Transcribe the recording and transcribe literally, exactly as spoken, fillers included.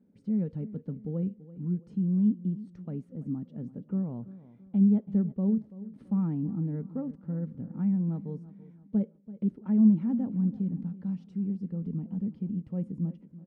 stereotype, but the boy routinely eats twice as much as the girl. And yet they're both fine on their growth curve, their iron levels. But if I only had that one kid and thought, gosh, two years ago, did my other kid eat twice as much?